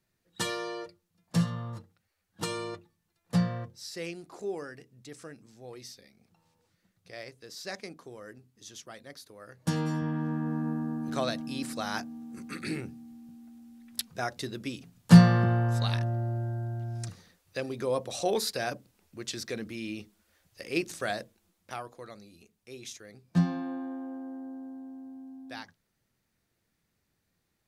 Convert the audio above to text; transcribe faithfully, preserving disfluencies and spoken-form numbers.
Same chord, different voicing. Okay, the second chord is just right next door. We call that E flat. Back to the B flat. Then we go up a whole step, which is going to be the eighth fret, power chord on the A string. Back.